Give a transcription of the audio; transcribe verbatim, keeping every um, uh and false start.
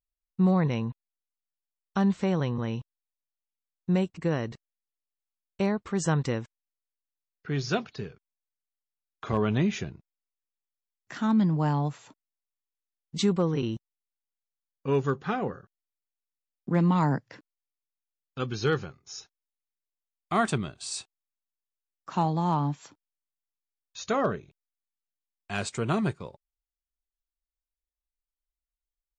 morning, unfailingly, make good, heir presumptive, presumptive, coronation, commonwealth, jubilee, overpower, remark, observance, Artemis, call off, starry, astronomical.